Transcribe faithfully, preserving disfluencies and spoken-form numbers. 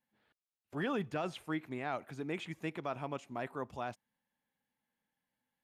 really does freak me out because it makes you think about how much microplastic